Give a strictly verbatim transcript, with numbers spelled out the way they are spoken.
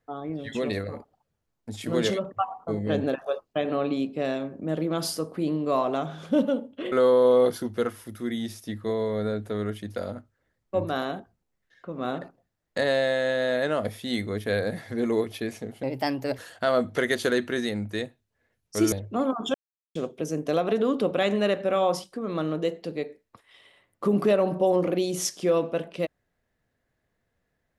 No, io Ci non ce l'ho voleva, fatta. ci Non ce voleva. l'ho fatta a prendere quel treno lì che mi è rimasto qui in gola. Quello super futuristico ad alta velocità. Com'è? Com'è? Eh, no, è figo, cioè, è veloce. Perché tanto Ah, ma perché ce l'hai presente? Sì, sì, Quelle- no, no, ce ce l'ho presente. L'avrei dovuto prendere, però, siccome mi hanno detto che comunque era un po' un rischio perché